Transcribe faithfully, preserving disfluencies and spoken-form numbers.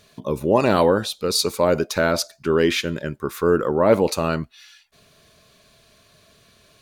of one hour. Specify the task duration and preferred arrival time.